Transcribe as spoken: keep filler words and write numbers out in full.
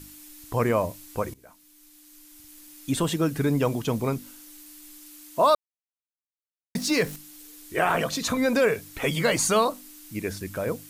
버려버립니다. 이 소식을 들은 영국 정부는 어? 집! 야, 역시 청년들 패기가 있어? 이랬을까요?